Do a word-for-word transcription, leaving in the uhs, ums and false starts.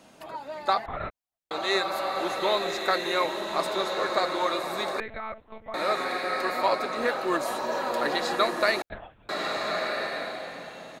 Tá parando os caminhoneiros, os donos de caminhão, as transportadoras, os empregados estão parando por falta de recursos. A gente não está em